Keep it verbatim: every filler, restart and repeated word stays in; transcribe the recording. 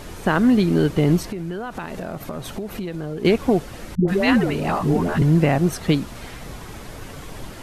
Sammenlignede danske medarbejdere for skofirmaet Eko ville være under anden verdenskrig.